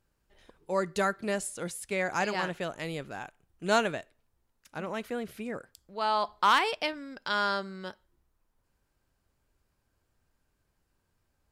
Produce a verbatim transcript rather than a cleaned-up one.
or darkness or scare. I don't yeah. want to feel any of that. None of it. I don't like feeling fear. Well, I am... um